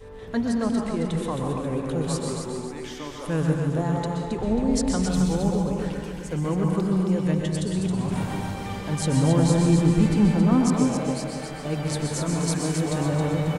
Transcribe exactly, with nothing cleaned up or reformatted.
and does not appear to follow it very closely. Further than that, he always comes more awake the moment Volumnia ventures to lead off, and Sir Norris is repeating her last words, begs with some dismay to know